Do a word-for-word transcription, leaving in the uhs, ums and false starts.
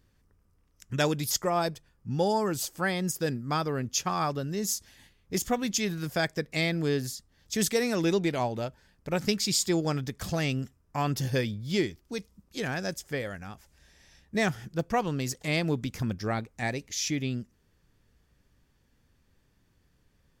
They were described more as friends than mother and child, and this is probably due to the fact that Anne was, she was getting a little bit older, but I think she still wanted to cling onto her youth, which, you know, that's fair enough. Now, the problem is Anne would become a drug addict, shooting